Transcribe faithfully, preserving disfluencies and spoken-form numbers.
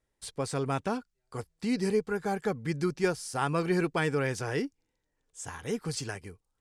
यस पसलमा त कति धेरै प्रकारका विद्युतीय सामग्रीहरू पाइँदो रहेछ है। साह्रै खुसी लाग्यो।